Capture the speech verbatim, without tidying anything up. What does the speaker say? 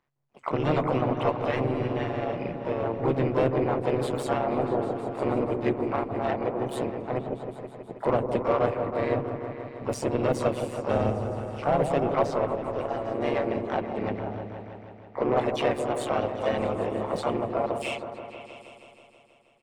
كلنا كنا متوقعين إن بوجود امبابي مع فينيسيوس هيعملوا، وكمان رودريجو مع هيعملوا موسم حلو، الكرة هتبقى رايحة جاية. بس للأسف آه، مش عارف ايه اللي حصل، أنانية من حد منها، كل واحد شايف نفسه على التاني، ولا اللي حصل ما تعرفش.